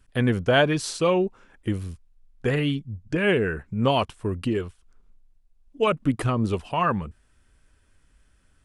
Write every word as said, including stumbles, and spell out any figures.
And if that is so, if they dare not forgive, what becomes of Harmon?